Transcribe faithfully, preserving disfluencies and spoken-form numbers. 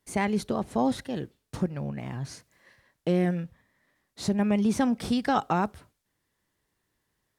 særlig stor forskel på nogen af os. Øhm, så når man ligesom kigger op,